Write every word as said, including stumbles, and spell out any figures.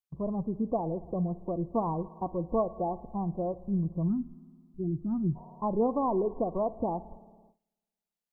Plataformas digitales como Spotify, Apple Podcast, Anchor y mucho más. Ya lo saben. Arroba Alexa Broadcast.